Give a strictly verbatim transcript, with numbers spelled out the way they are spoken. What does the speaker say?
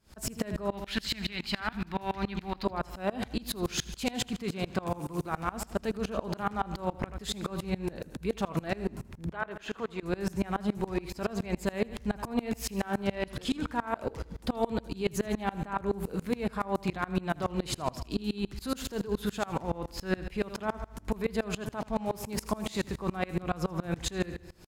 tego przedsięwzięcia, bo nie było to łatwe. I cóż, ciężki tydzień to był dla nas, dlatego że od rana do praktycznie godzin wieczornych dary przychodziły, z dnia na dzień było ich coraz więcej. Na koniec finalnie kilka ton jedzenia, darów wyjechało tirami na Dolny Śląsk. I cóż wtedy usłyszałam od Piotra? Powiedział, że ta pomoc nie skończy się tylko na jednorazowym czy